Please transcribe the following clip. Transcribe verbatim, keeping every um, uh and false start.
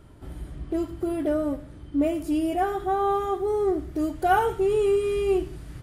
टुकड़ों में जी रहा हूँ तू कहीं